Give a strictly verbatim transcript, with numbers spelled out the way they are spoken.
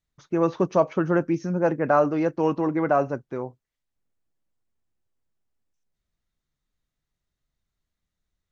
उसके बाद उसको चॉप छोटे छोटे पीसेस में करके डाल दो, या तोड़ तोड़ के भी डाल सकते हो।